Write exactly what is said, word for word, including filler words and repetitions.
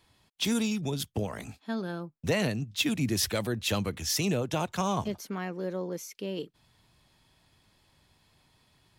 Judy was boring. Hello. Then Judy discovered Chumba Casino dot com. It's my little escape.